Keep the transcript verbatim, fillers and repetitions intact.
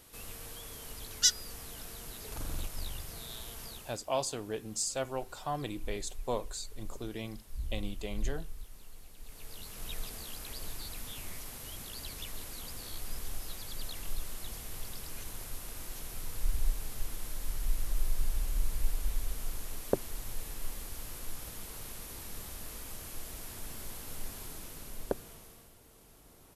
Has also written several comedy-based books, including Any Danger?